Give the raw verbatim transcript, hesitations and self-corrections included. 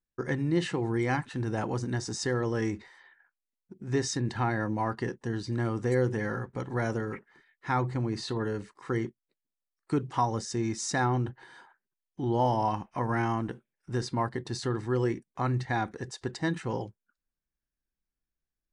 initial reaction to that wasn't necessarily this entire market, there's no there there, but rather how can we sort of create good policy, sound law around this market to sort of really untap its potential